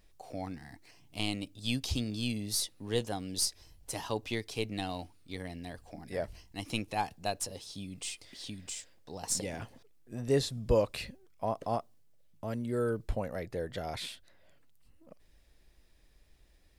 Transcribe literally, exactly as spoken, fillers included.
corner. And you can use rhythms to help your kid know you're in their corner. Yeah. And I think that that's a huge, huge blessing. Yeah. This book, on, on, on your point right there, Josh,